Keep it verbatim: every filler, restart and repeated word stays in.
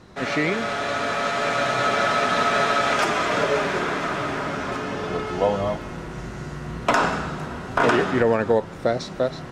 Machine. Low now. Oh, you, you don't want to go up fast, fast?